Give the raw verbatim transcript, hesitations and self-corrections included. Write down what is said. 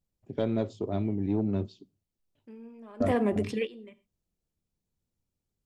الاحتفال نفسه اهم من اليوم نفسه. مم، انت لما ف- بتلاقي ان